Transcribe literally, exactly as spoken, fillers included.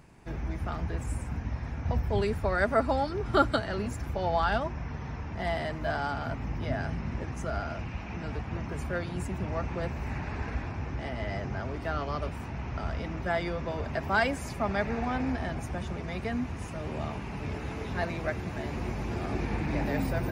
We found this hopefully forever home, at least for a while. And uh, yeah, it's uh, you know, the group is very easy to work with, and uh, we got a lot of uh, invaluable advice from everyone, and especially Megan. So um, we highly recommend um, yeah, their service.